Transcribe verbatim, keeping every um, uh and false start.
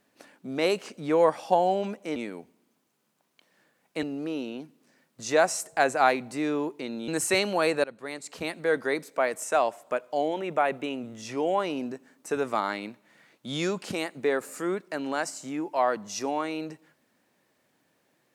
Make your home in you, in me, just as I do in you. In the same way that a branch can't bear grapes by itself, but only by being joined to the vine, you can't bear fruit unless you are joined